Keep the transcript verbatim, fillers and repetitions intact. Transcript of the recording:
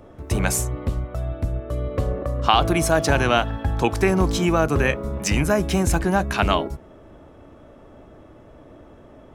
ています。ハートリサーチャーでは特定のキーワードで人材検索が可能。